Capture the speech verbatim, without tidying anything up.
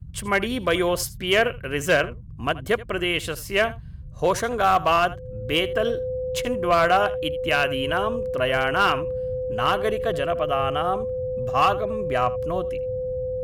Pachmarhi biosphere reserve मध्यप्रदेशस्य होशंगाबाद्, बेतल्, छिंड्वाडा इत्यादीनां त्रयाणां नागरिकजनपदानां भागं व्याप्नोति।